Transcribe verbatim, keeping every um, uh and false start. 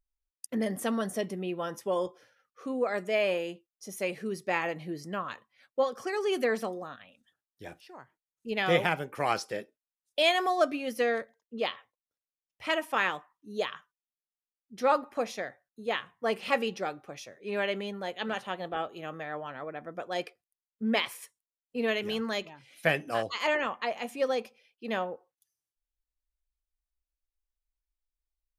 And then someone said to me once, well, who are they to say who's bad and who's not? Well, clearly there's a line. Yeah. Sure. You know, they haven't crossed it. Animal abuser. Yeah. Pedophile. Yeah. Drug pusher. Yeah. Like heavy drug pusher. You know what I mean? Like, I'm not talking about, you know, marijuana or whatever, but like meth. You know what I yeah. mean? Like yeah. fentanyl. I, I don't know. I, I feel like, you know,